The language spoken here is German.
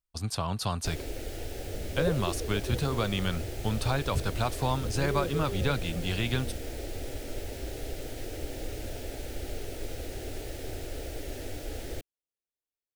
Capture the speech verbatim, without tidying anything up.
zweitausendzweiundzwanzig. Elon Musk will Twitter übernehmen und teilt auf der Plattform selber immer wieder gegen die Regeln